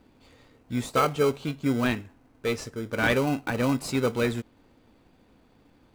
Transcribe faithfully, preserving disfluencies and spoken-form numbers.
You stop Joe Keek, you win, basically. But I don't, I don't see the Blazers